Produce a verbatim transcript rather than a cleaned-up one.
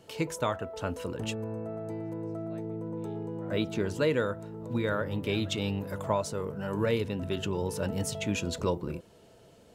kick-started Plant Village. Eight years later, we are engaging across an array of individuals and institutions globally.